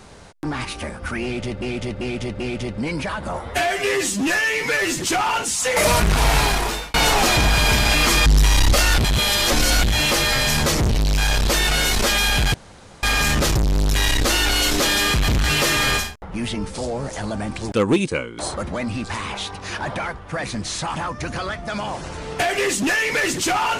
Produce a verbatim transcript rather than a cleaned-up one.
Master created, created, created, created Ninjago. And his name is John Cena! Using four elemental Doritos. But when he passed, a dark presence sought out to collect them all. And his name is John